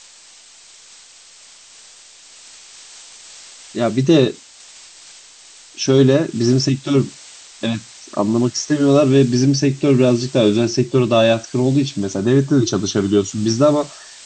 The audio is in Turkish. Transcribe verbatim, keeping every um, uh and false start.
Ya bir de şöyle bizim sektör, evet, anlamak istemiyorlar ve bizim sektör birazcık daha özel sektöre daha yatkın olduğu için mesela devlette de çalışabiliyorsun bizde ama